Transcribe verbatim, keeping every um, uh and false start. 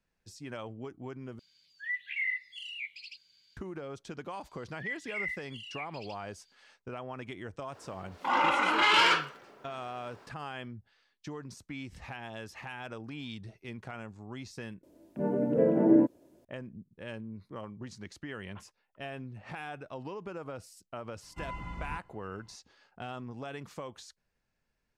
you know, would, wouldn't have. Kudos to the golf course. Now, here's the other thing, drama-wise, that I want to get your thoughts on. This is the third uh, time Jordan Spieth has had a lead in kind of recent and and well, recent experience, and had a little bit of a of a step backwards, um, letting folks